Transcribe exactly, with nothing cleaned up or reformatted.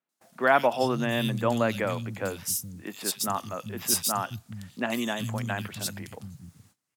grab a hold of them and don't let go, because it's just not, it's just not ninety-nine point nine percent of people.